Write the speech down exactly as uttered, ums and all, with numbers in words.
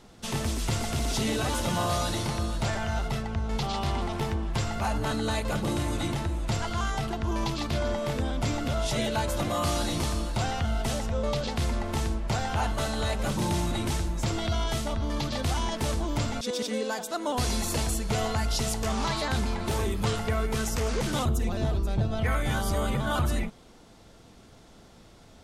She likes the money. Bad man like a booty. I like a booty, girl, and you know. She likes the money. Let's go. Bad man like a booty. See me like a booty, like a booty. She, she likes the money, sexy girl like she's from Miami. Boy, me girl, you're so hypnotic. Girl, you're so hypnotic.